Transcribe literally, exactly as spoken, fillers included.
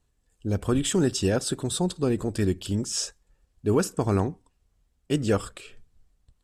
La production laitière se concentre dans les comtés de Kings, de Westmorland et d'York.